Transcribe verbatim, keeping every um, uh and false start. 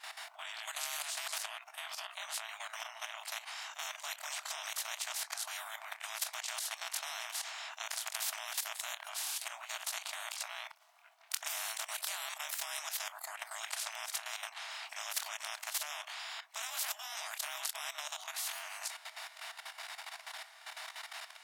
What do you do? What do you do? Amazon. Amazon. Amazon, you weren't online, okay. Um, like, will you call me tonight, Justin, because we were, we were doing so much else at good times, because uh, there's some other stuff that, uh, you know, we got to take care of tonight. And I'm like, yeah, I'm, I'm fine with that recording early because I'm off today, and, you know, let's go ahead and knock this out. But I was at Walmart, and I was buying all the loose ends.